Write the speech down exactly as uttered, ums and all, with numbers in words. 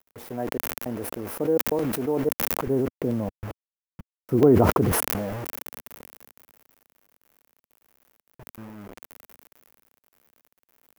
しないといけないんですけど、それを自動でくれるっていうのはすごい楽ですね。うん